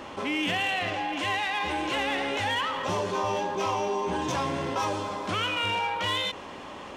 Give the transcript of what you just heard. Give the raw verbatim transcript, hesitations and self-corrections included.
Yeah, yeah, yeah, yeah. Go, go, go, jumbo.